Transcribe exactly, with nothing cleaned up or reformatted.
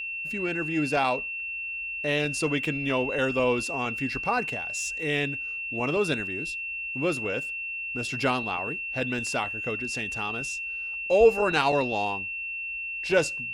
a few interviews out, and so we can, you know, air those on future podcasts. And one of those interviews was with Mister John Lowry, head men's soccer coach at Saint Thomas. Over an hour long, just